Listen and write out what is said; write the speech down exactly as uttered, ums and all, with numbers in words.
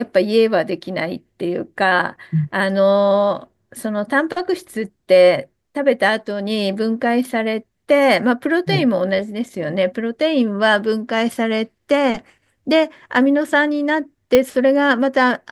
やっぱ家はできないっていうか、あの、そのタンパク質って食べた後に分解されて、まあ、プロはい。テインも同じですよね。プロテインは分解されて、で、アミノ酸になって、それがまた